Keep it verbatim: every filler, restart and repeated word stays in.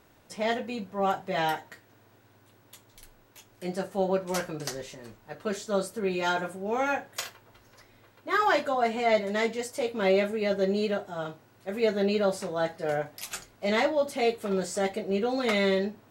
had to be brought back into forward working position. I push those three out of work. Now I go ahead and I just take my every other needle, uh, every other needle selector, and I will take from the second needle in